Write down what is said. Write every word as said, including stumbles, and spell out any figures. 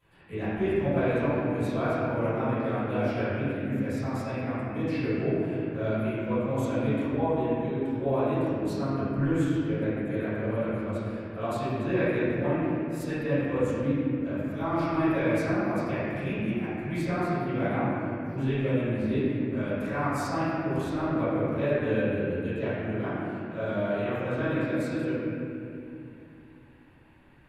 Et la pire comparaison qu'on peut se faire, c'est probablement avec le Honda H R V qui lui fait cent cinquante-huit chevaux euh, et va consommer trois virgule trois litres au cent de plus que la, que la Corolla Cross. Alors, c'est vous dire à quel point c'est un produit euh, franchement intéressant parce qu'à prix et à puissance équivalente, vous économisez euh, trente-cinq pour cent ou à peu près de, de, de carburant. Euh, et en faisant l'exercice de